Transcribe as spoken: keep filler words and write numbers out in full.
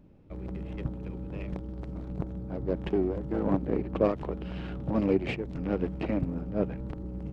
We get shipped over there. I've got two. I've got one at eight o'clock with one leadership and another at ten with another.